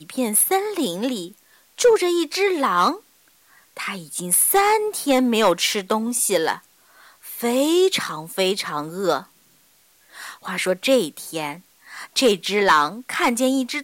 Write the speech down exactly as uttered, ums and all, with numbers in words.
一片森林里住着一只狼，它已经三天没有吃东西了，非常非常饿。话说这一天，这只狼看见一只